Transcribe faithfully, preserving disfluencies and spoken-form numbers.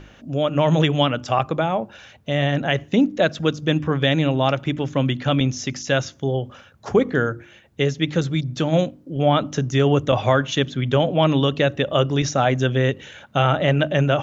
want, normally want to talk about. And I think that's what's been preventing a lot of people from becoming successful quicker, is because we don't want to deal with the hardships. We don't want to look at the ugly sides of it. Uh, and, and the